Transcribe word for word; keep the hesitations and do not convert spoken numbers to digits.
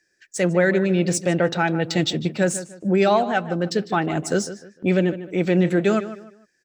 Say, where do we need to spend our time and attention? Because we all have limited finances, even if, even if you're doing